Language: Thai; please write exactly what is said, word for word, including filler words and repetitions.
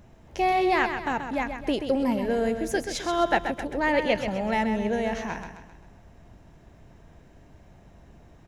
แกอยากปรับอยากติตรงไหนเลยรู้สึกชอบแบบทุกๆรายละเอียดของโรงแรมนี้เลยอะค่ะ